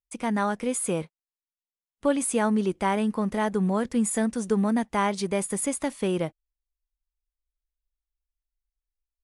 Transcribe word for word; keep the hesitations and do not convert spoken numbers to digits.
canal a crescer. Policial militar é encontrado morto em Santos Dumont na tarde desta sexta-feira.